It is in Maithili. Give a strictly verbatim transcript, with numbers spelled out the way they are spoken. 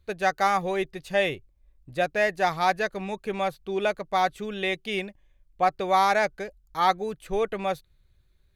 जकाँ होइत छै जतय जहाजक मुख्य मस्तूलक पाछू लेकिन पतवारक आगू छोट मस्तूल होइत छै।